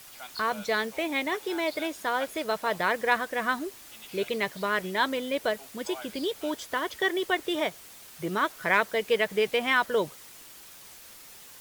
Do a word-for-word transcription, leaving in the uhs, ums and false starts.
आप जानते हैं ना कि मैं इतने साल से वफादार ग्राहक रहा हूँ, लेकिन अखबार न मिलने पर मुझे कितनी पूछताछ करनी पड़ती है। दिमाग खराब करके रख देते हैं आप लोग।